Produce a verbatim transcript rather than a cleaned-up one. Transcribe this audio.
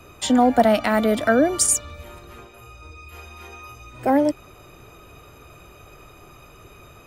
But I added herbs, garlic,